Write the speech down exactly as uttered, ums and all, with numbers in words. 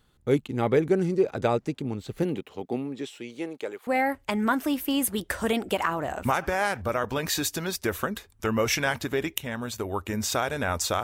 أکۍ نابالغن ہٕنٛدِ عدالتٕکۍ مُنصِفن دِیُت حکم زِ سُہ یِن California and monthly fees we couldn't get out of. My bad, but our Blink system is different. They're motion activated cameras that work inside and outside.